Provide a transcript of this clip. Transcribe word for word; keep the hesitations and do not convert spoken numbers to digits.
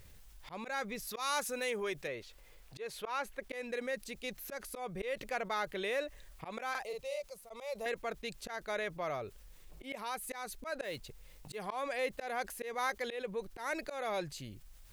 हमरा विश्वास नहि होइत अछि जे स्वास्थ्य केन्द्रमे चिकित्सकसँ भेँट करबाक लेल हमरा एतेक समय धरि प्रतीक्षा करय पड़ल! ई हास्यास्पद अछि जे हम एहि तरहक सेवाक लेल भुगतान कऽ रहल छी।